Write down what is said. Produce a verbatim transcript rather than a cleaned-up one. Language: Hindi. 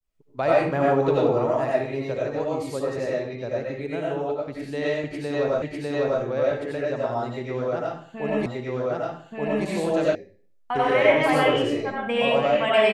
भाई मैं वो तो बोल रहा हूँ एग्री नहीं करते, वो इस वजह से एग्री नहीं कर रहे क्योंकि ना लोग पिछले पिछले वर- पिछले वर्ग जो है, पिछले जमाने के जो है ना, उनकी जो है ना, उनकी सोच अलग और है, अगर इस वजह से। सब और देख भाई बड़े